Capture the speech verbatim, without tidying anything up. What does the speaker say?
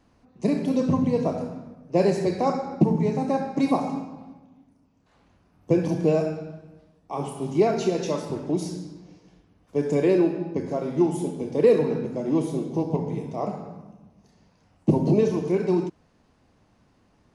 dreptul de proprietate, de a respecta proprietatea privată. Pentru că am studiat ceea ce ați propus pe terenul pe care eu sunt, pe terenurile pe care eu sunt coproprietar, propuneți lucrări de